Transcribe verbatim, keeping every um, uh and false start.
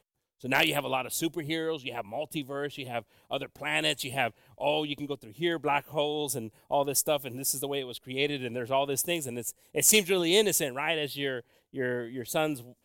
So now you have a lot of superheroes, you have multiverse, you have other planets, you have, oh, you can go through here, black holes and all this stuff, and this is the way it was created, and there's all these things, and it's it seems really innocent, right? As your your your son's